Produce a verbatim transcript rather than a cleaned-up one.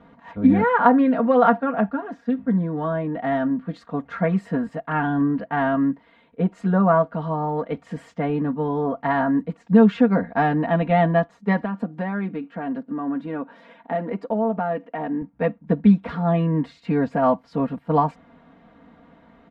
So, yeah. yeah, I mean, well, I've got I've got a super new wine, um, which is called Traces, and um, it's low alcohol, it's sustainable, um, it's no sugar, and and again, that's that, that's a very big trend at the moment, you know, and it's all about um the, the be kind to yourself sort of philosophy.